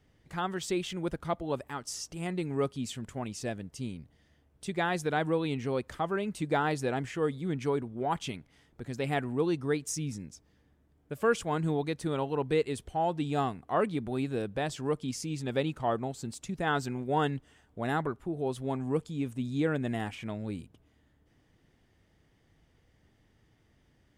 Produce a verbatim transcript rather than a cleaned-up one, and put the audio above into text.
conversation with a couple of outstanding rookies from twenty seventeen. Two guys that I really enjoy covering, two guys that I'm sure you enjoyed watching because they had really great seasons. The first one, who we'll get to in a little bit, is Paul DeJong, arguably the best rookie season of any Cardinal since two thousand one, when Albert Pujols won Rookie of the Year in the National League.